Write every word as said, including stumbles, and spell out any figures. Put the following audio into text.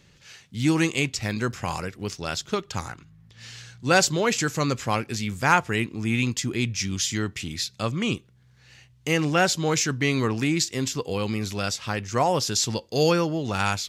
yielding a tender product with less cook time. Less moisture from the product is evaporating, leading to a juicier piece of meat. And less moisture being released into the oil means less hydrolysis, so the oil will last